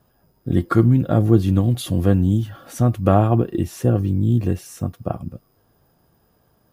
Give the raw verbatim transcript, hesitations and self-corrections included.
Les communes avoisinantes sont Vanny, Sainte-Barbe et Servigny-lès-Sainte-Barbe.